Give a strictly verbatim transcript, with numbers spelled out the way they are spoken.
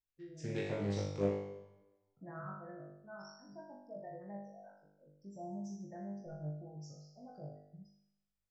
sin dejarme solo. No, pero no, hay que explotar la tierra, que quizás necesita nuestros recursos, es lo que vemos.